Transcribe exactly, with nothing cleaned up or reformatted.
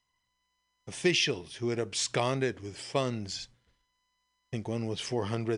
officials who had absconded with funds. I think one was four hundred